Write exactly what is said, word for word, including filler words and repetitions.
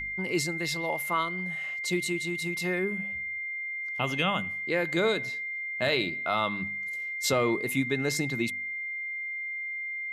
Isn't this a lot of fun? Two, two, two, two, two. How's it going? Yeah, good. Hey, um, so if you've been listening to these